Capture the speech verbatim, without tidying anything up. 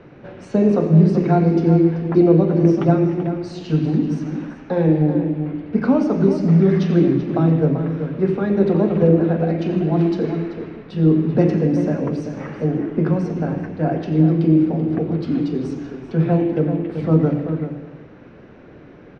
sense of musicality in a lot of these young students. And because of this nurturing by them, you find that a lot of them have actually wanted to better themselves. And because of that, they're actually looking for, for teachers to help them further.